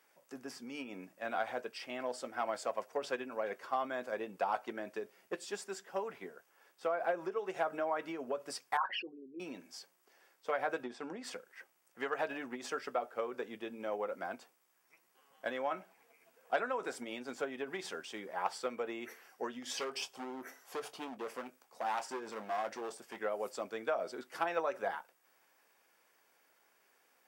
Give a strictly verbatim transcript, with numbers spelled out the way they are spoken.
did this mean? And I had to channel somehow myself. Of course, I didn't write a comment. I didn't document it. It's just this code here. So I, I literally have no idea what this actually means. So I had to do some research. Have you ever had to do research about code that you didn't know what it meant? Anyone? I don't know what this means, and so you did research. So you asked somebody, or you searched through fifteen different classes or modules to figure out what something does. It was kind of like that.